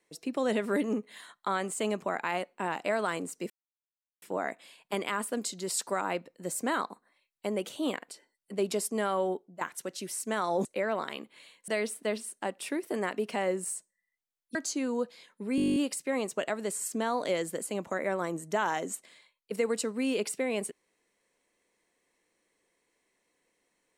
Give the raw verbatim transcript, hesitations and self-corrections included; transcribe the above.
There's people that have ridden on Singapore uh, Airlines before and asked them to describe the smell, and they can't. They just know that's what you smell, airline. There's there's a truth in that, because to re-experience whatever the smell is that Singapore Airlines does, if they were to re-experience